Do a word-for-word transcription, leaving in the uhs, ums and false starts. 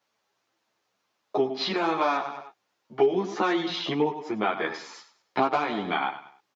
こちらは防災下妻です。ただいま